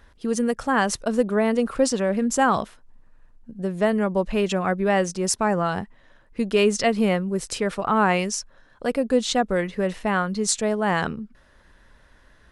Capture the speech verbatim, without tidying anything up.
He was in the clasp of the Grand Inquisitor himself, the venerable Pedro Arbuez de Espila, who gazed at him with tearful eyes, like a good shepherd who had found his stray lamb.